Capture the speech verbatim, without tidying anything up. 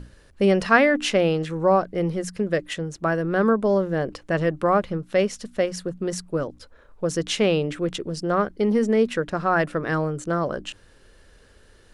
The entire change wrought in his convictions by the memorable event that had brought him face to face with Miss Gwilt was a change which it was not in his nature to hide from Allan's knowledge.